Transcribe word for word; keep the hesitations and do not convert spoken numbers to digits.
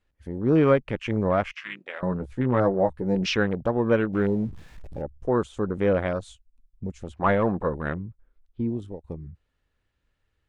If you really like catching the last train down, a three-mile walk, and then sharing a double-bedded room at a poor sort of ale house, which was my own program, he was welcome.